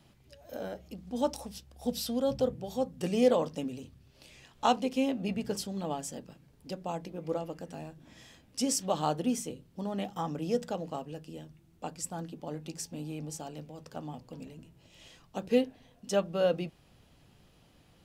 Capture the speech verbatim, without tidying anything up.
एक बहुत खूबसूरत और बहुत दलेर औरतें मिली। आप देखें बीबी कुलसूम नवाज साहिबा, जब पार्टी पे बुरा वक़्त आया, जिस बहादुरी से उन्होंने आमरीत का मुकाबला किया, पाकिस्तान की पॉलिटिक्स में ये मिसालें बहुत कम आपको मिलेंगी। और फिर जब बीबी